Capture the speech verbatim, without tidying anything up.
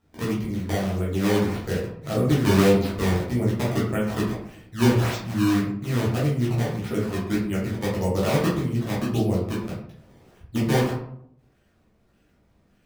anything is wrong, like they always fail. I don't think the world is fair. I think when it comes to friendship, yes, you, you know, having mutual interest is great, you have to talk about, but I also think you need some people who are different. Because